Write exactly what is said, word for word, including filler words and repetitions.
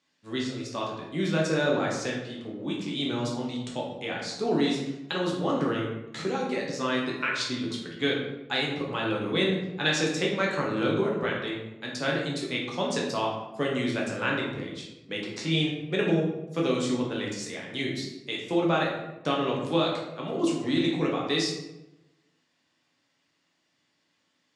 I've recently started a newsletter where I send people weekly emails on the top A I stories, and I was wondering, could I get a design that actually looks pretty good? I input my logo in, and I said take my current logo and branding and turn it into a concept art for a newsletter landing page. Make it clean, minimal, for those who want the latest A I news. It thought about it, done a lot of work, and what was really cool about this